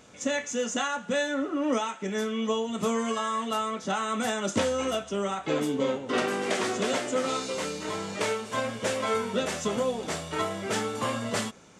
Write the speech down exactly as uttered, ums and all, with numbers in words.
Texas, I've been rocking and rolling for a long, long time, and I still love to rock and roll. So let's rock, let's roll.